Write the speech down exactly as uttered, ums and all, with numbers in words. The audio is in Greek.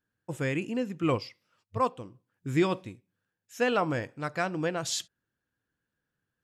φέρει είναι διπλός. Πρώτον, διότι θέλαμε να κάνουμε ένα